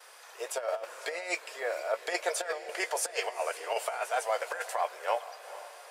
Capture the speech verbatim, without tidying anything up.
It's a big, uh, a big concern. People say, well, if you go fast, that's why the bridge problem, you know.